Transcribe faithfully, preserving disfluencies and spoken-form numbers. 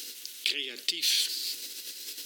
creatief.